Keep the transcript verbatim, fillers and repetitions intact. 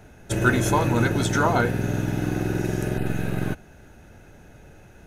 It was pretty fun when it was dry.